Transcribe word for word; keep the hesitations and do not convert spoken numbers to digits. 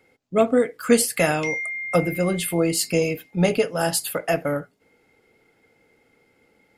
Robert Christgau of The Village Voice gave "Make It Last Forever".